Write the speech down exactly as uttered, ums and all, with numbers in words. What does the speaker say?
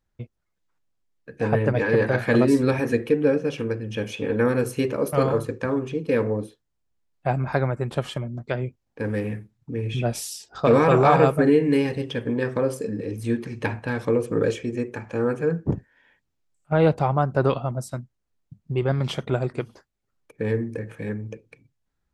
تمام، حتى ما يعني اخليني خلاص. ملاحظ الكبده بس عشان ما تنشفش، يعني لو انا نسيت اصلا او اه، سبتها ومشيت هي باظ. اهم حاجه ما تنشفش منك، ايوه. تمام ماشي. بس طب خ- اعرف طلعها اعرف بقى. منين ان هي هتنشف، ان هي خلاص ال- الزيوت اللي تحتها خلاص ما بقاش فيه زيت تحتها مثلا؟ هي طعمها انت دوقها مثلا، بيبان من شكلها الكبده. فهمتك فهمتك.